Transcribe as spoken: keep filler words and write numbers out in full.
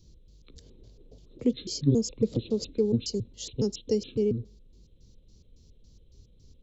включи сериал склифосовский восемь шестнадцатая серия.